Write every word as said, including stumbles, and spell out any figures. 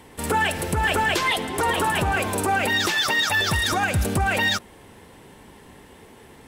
Right, right, right, right, right, right, right, right, right.